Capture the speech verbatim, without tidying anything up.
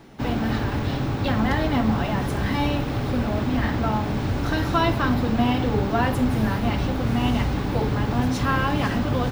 เป็นนะคะอย่างแรกเลยเนี่ยหมออยากจะให้คุณโอ๊ตเนี่ยลองค่อยๆฟังคุณแม่ดูว่าจริงๆแล้วเนี่ยที่คุณแม่เนี่ยปลุกมาตอนเช้าอยากให้คุณโอ๊ต